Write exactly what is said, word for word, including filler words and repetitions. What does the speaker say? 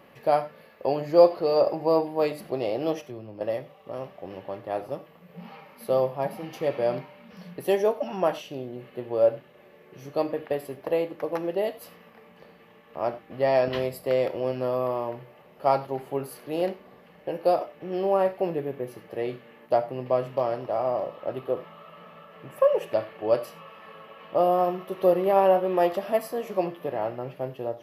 ca un joc, vă voi spune, nu știu numele, da? Cum nu contează. So, hai să începem. Este un joc cu mașini, te văd. Jucăm pe P S trei, după cum vedeți. De-aia nu este un uh, cadru full screen, pentru că nu ai cum de pe P S trei, dacă nu bagi bani, da? Adică, nu știu dacă poți. Uh, tutorial avem aici, hai să jucăm un tutorial, n-am jucat niciodată